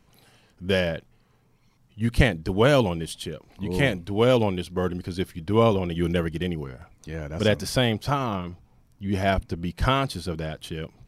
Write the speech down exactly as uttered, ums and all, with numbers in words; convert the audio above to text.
that you can't dwell on this chip. You Ooh. can't dwell on this burden, because if you dwell on it, you'll never get anywhere. Yeah, that's but at the same time, you have to be conscious of that chip